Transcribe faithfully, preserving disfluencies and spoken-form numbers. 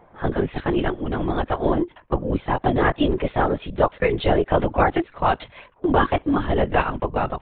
Hanggang sa kanilang unang mga taon, pag-uusapan natin kasama si Doctor Angelica Lugartet Scott kung bakit mahalaga ang pagbabakuna.